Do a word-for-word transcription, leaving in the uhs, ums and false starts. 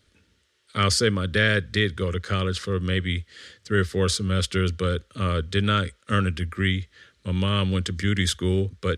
I'll say my dad did go to college for maybe three or four semesters, but uh, did not earn a degree. My mom went to beauty school, but